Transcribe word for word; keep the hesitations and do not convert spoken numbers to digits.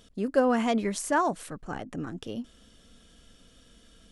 "You go ahead yourself," replied the monkey.